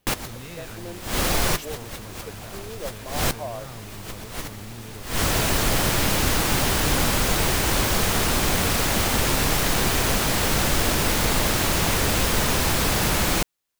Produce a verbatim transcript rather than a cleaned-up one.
Gentlemen, the king of my heart.